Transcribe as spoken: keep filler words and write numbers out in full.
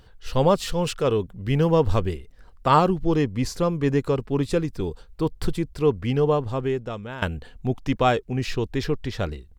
সমাজ সংস্কারক বিনোবা ভাবে, তাঁর উপরে বিশ্রাম বেদেকর পরিচালিত তথ্যচিত্র বিনোবা ভাবে, দ্য ম্যান মুক্তি পায় উনিশশো তেষট্টি সালে।